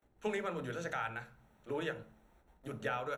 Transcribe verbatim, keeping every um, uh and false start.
พรุ่งนี้มันหมดหยุดราชการนะรู้หรือยังหยุดยาวด้วย